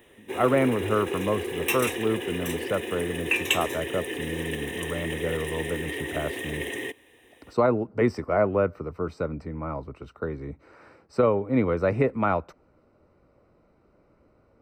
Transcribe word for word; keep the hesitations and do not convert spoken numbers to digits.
I ran with her for most of the first loop, and then we separated, and she caught back up to me, and we ran together a little bit, and she passed me. So I basically, I led for the first seventeen miles, which was crazy. So anyways, I hit mile